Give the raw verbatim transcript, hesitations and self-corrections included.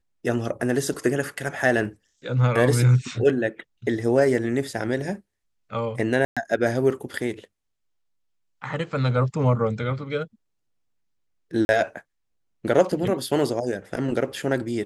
يا نهار، انا لسه كنت جايلك في الكلام حالا. يا نهار انا لسه ابيض. كنت بقول لك الهوايه اللي نفسي اعملها اه، ان انا ابقى هاوي ركوب خيل. عارف انا جربته مره، انت جربته بجد؟ لا، جربت مره بس وانا صغير، فاهم؟ ما جربتش وانا كبير.